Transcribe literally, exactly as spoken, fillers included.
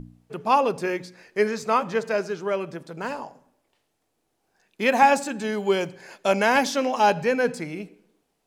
to politics, and it's not just as is relative to now. It has to do with a national identity